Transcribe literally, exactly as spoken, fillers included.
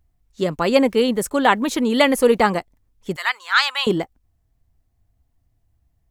என் பையனுக்கு இந்த ஸ்கூல்ல அட்மிஷன் இல்லன்னு சொல்லிட்டாங்க. இதெல்லாம் நியாயமே இல்ல.